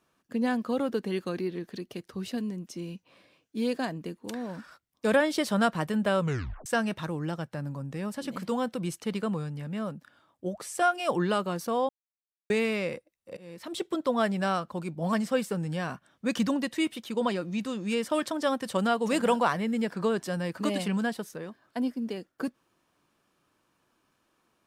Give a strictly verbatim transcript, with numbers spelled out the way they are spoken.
그냥 걸어도 될 거리를 그렇게 도셨는지 이해가 안 되고. 열한 시에 전화 받은 다음 옥상에 바로 올라갔다는 건데요. 사실 네. 그동안 또 미스테리가 뭐였냐면 옥상에 올라가서 왜 삼십 분 동안이나 거기 멍하니 서 있었느냐. 왜 기동대 투입시키고 막 위도 위에 서울청장한테 전화하고 왜 그런 거 안 했느냐 그거였잖아요. 그것도 네. 질문하셨어요? 아니 근데 그